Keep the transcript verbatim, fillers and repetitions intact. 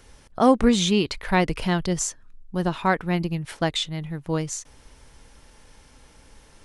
"Oh, Brigitte!" cried the Countess, with a heart-rending inflection in her voice.